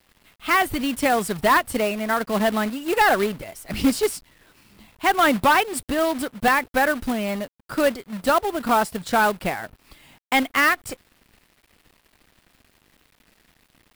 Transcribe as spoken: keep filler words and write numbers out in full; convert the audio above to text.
has the details of that today in an article headline. You, you got to read this. I mean, it's just headline, Biden's Build Back Better plan could double the cost of child care and act